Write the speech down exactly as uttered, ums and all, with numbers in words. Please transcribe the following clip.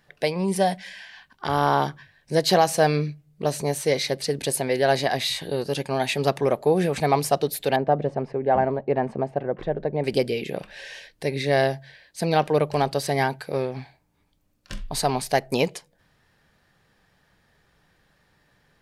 peníze a začala jsem vlastně si je šetřit, protože jsem věděla, že až to řeknu našem za půl roku, že už nemám statut studenta, protože jsem si udělala jenom jeden semestr dopředu, tak mě vyděděj, že jo. Takže jsem měla půl roku na to se nějak uh, osamostatnit.